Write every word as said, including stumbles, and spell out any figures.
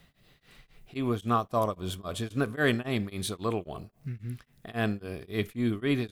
he was not thought of as much. His very name means a little one. Mm-hmm. And uh, if you read his